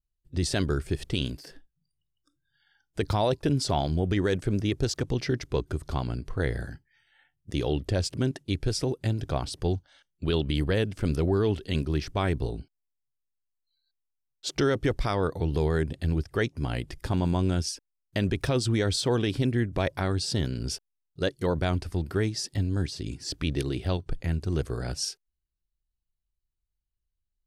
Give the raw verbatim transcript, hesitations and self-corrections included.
December fifteenth. The Collect and Psalm will be read from the Episcopal Church Book of Common Prayer. The Old Testament, Epistle, and Gospel will be read from the World English Bible. Stir up your power, O Lord, and with great might come among us, and because we are sorely hindered by our sins, let your bountiful grace and mercy speedily help and deliver us.